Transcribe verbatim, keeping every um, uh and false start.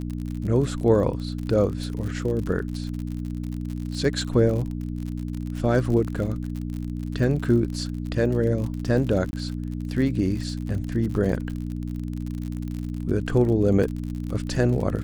No squirrels, doves, or shorebirds. Six quail, five woodcock, ten coots, ten rail, ten ducks, three geese, and three brant, with a total limit of ten water